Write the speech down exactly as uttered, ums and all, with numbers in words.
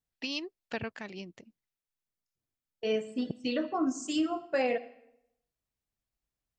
Team perro caliente. Eh, sí, sí los consigo, pero